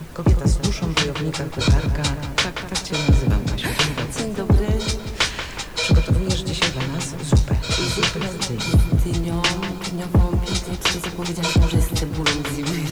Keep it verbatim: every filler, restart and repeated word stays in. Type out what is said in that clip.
Kobieta z duszą, wojownika, kucharka. Tak, tak cię nazywam, Kasiu. Dzień dobry. Przygotowujesz dzisiaj dla nas zupę. Zupę z dynią. Dynią, dyniową, pięknie, co zapowiedziałam, że jest cebulą z